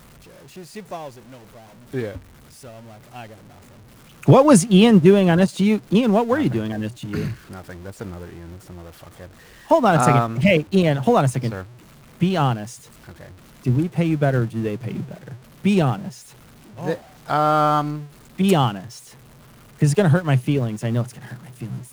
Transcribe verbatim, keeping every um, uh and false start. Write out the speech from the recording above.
She she follows it no problem. Yeah. So I'm like, I got nothing. What was Ian doing on S G U? Ian, what were nothing. you doing on S G U? Nothing. That's another Ian. That's another fuckhead. Hold on a second. Um, hey, Ian, hold on a second. Sir. Be honest. Okay. Do we pay you better or do they pay you better? Be honest. Oh. The, um. Be honest. Because it's going to hurt my feelings. I know it's going to hurt my feelings.